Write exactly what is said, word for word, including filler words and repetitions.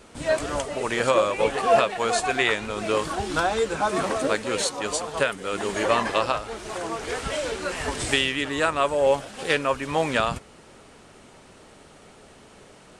både i Hör och här på Österlen under augusti och september då vi vandrar här. Vi vill gärna vara en av de många